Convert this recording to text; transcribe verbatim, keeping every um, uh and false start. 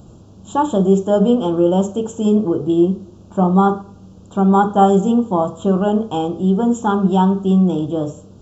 Such a disturbing and realistic scene would be trauma traumatising for children and even some young teenagers